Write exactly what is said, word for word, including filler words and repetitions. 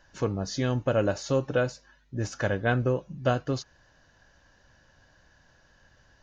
información para las otras descargando datos